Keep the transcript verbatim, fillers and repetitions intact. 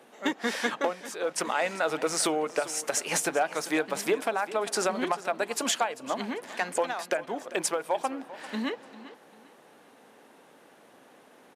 Und äh, zum einen, also das ist so das, das erste Werk, was wir, was wir im Verlag, glaube ich, zusammen mhm. gemacht haben. Da geht es um Schreiben, ne? Mhm, ganz genau. Und dein Buch in zwölf Wochen. Mhm.